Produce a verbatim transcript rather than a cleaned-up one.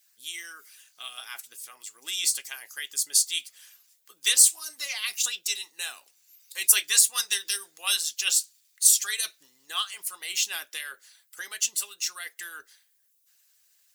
year uh, after the film's release to kind of create this mystique. But this one, they actually didn't know. It's like this one, there there was just straight up not information out there pretty much until the director